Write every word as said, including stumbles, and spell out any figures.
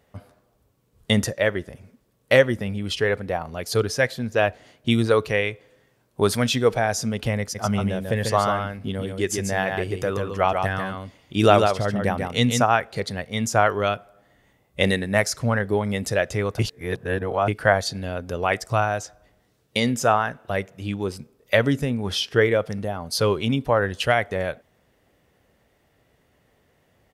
into everything. Everything, he was straight up and down. Like, so the sections that he was okay was once you go past the mechanics, I mean, I mean the finish, finish line, line, you know, you know he gets, gets in that, they hit that little drop, drop down. down. Eli, Eli was charging down, down the inside, in, catching that inside rut. And then the next corner going into that tabletop, he crashed in the, the lights class. Inside, like he was, everything was straight up and down. So any part of the track that